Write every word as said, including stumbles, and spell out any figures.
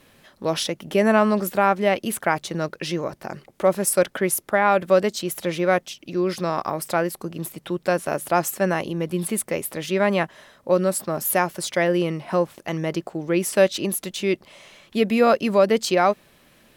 lošeg generalnog zdravlja i skraćenog života. Profesor Chris Proud, vodeći istraživač Južno-Australijskog instituta za zdravstvena i medicinska istraživanja, odnosno South Australian Health and Medical Research Institute, je bio i vodeći autor